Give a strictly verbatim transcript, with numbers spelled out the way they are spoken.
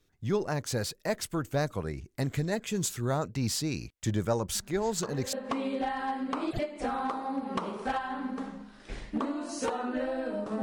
You'll access expert faculty and connections throughout D C to develop skills and experiences.